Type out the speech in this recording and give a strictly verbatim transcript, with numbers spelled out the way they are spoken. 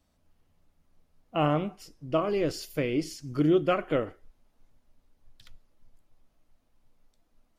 Aunt Dahlia's face grew darker.